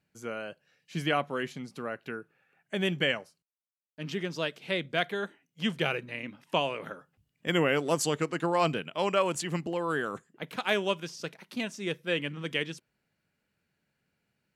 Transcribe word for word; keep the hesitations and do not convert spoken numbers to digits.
Uh, she's the operations director, and then bails. And Jugin's like, hey, Becker, you've got a name. Follow her. Anyway, let's look at the Garandon. Oh no, it's even blurrier. I, I love this. It's like, I can't see a thing. And then the guy just